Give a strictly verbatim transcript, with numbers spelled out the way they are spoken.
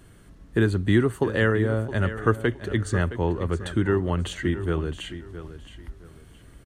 It is a beautiful area and a perfect example of a Tudor one-street village.